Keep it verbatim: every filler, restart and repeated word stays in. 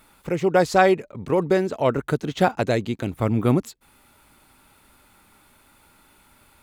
فرٛٮ۪شو diced برٛوڈ beans آرڈرٕ خٲطرٕ چھا ادٲیگی کنفٔرم گٔمٕژ؟